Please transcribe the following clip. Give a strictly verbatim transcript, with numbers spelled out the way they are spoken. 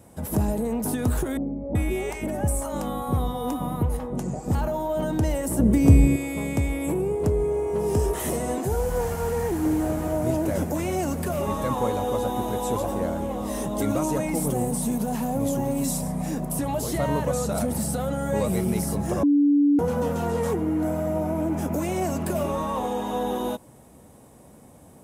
I'm fighting to create a song. I don't wanna miss a beat. And on and on we'll go. Il tempo è la cosa più preziosa che hai. In base a come lo usi, misuri. Vuoi farlo passare o averne il controllo?